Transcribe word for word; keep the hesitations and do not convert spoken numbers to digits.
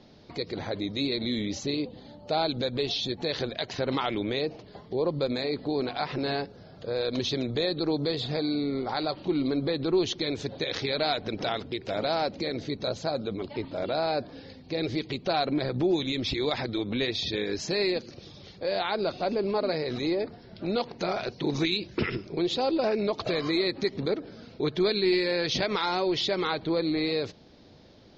الكك الحديدية اليو يو سي طالبة باش تاخذ أكثر معلومات، وربما يكون احنا مش نبادروا باش هل على كل ما نبادروش. كان في التأخيرات نتاع القطارات، كان في تصادم القطارات، كان في قطار مهبول يمشي وحده بلاش سايق. على الأقل المرة هذه نقطة تضيء، وإن شاء الله النقطة هذه تكبر وتولي شمعة، والشمعة تولي